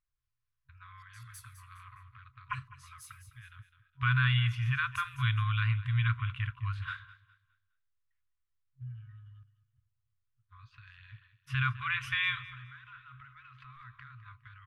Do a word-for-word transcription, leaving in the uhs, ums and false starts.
No, obviamente no la va a romper tanto como la primera. Pana, y si será tan bueno, la gente mira cualquier cosa. Mm, no sé. ¿Será por ese? La primera, la primera estaba bacana, pero